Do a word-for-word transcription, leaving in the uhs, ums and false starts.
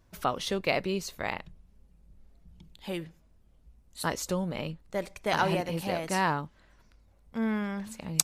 fault. She'll get abused for it. Who? Like Stormy. The, the, oh, yeah, the kid. Little girl. Mm. That's the only